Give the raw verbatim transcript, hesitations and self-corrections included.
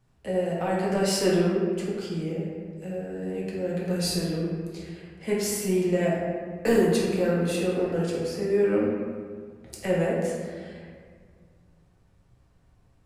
Eee, arkadaşlarım çok iyi. Eee, yakın arkadaşlarım. Hepsiyle çok iyi anlaşıyorum. Onları çok seviyorum. Evet.